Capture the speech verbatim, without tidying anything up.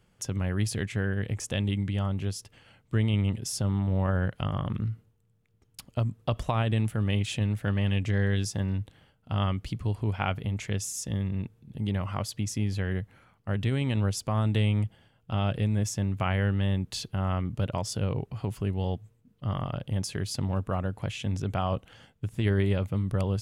to my research are extending beyond just bringing some more um, uh, applied information for managers and um, people who have interests in, you know, how species are are doing and responding uh, in this environment, um, but also hopefully we'll uh, answer some more broader questions about the theory of umbrella